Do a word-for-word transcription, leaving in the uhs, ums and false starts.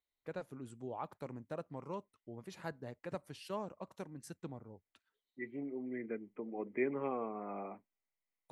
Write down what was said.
كتب في الاسبوع اكتر من ثلاث مرات، ومفيش حد هيتكتب في الشهر اكتر من ست مرات. يا دين امي، ده انتم مقضينها